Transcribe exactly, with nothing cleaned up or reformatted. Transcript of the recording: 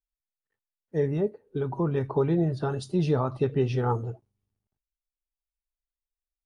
Ev yek li gor lêkolînên zanistî jî hatiye pejirandin.